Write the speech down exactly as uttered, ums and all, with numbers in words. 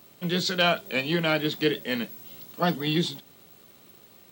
And just sit out and you and I just get it in it. Like we used to